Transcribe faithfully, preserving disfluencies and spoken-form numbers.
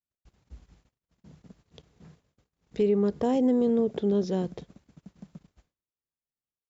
перемотай на минуту назад